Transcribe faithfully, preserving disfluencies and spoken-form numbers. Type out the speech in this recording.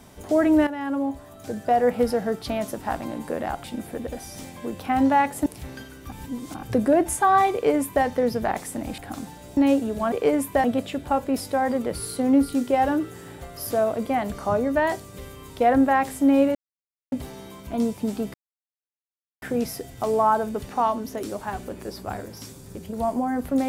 supporting that animal, the better his or her chance of having a good action for this. We can vaccinate. The good side is that there's a vaccination come. You want is that get your puppy started as soon as you get them. So again, call your vet, get them vaccinated, and you can decrease a lot of the problems that you'll have with this virus. If you want more information,